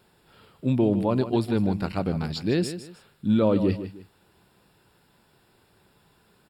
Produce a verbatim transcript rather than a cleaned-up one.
اون به عنوان عضو منتخب مجلس لایحه